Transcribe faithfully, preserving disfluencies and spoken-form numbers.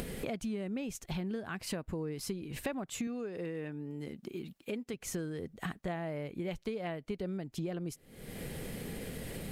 Ja, de mest handlede aktier på C femogtyve øh, indekset, der, ja, det er, det er dem, de allermest